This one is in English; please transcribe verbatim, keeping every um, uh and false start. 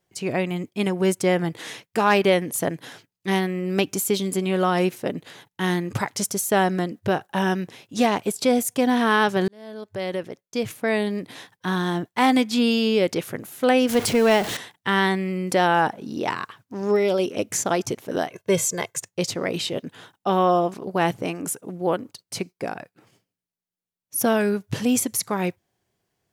to your own in, inner wisdom and guidance and and make decisions in your life and and practice discernment. But um yeah, it's just gonna have a little bit of a different um energy, a different flavor to it, and uh yeah really excited for that this next iteration of where things want to go. So please subscribe